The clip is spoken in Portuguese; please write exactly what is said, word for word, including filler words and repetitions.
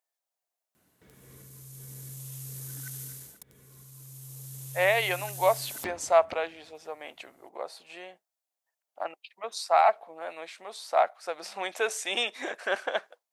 É, e eu não gosto de pensar pra agir socialmente. Eu, eu gosto de... Ah, não enche meu saco, né? Não enche meu saco, sabe? Eu sou muito assim.